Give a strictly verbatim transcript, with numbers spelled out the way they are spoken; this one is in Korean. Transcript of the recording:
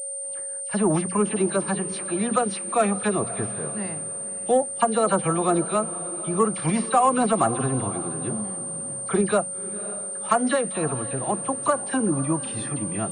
사실 오십 퍼센트 줄이니까 사실 일반 치과협회는 어떻게 했어요? 네. 어? 환자가 다 절로 가니까 이거를 둘이 싸우면서 만들어진 법이거든요. 음. 그러니까 환자 입장에서 볼 때는 어, 똑같은 의료 기술이면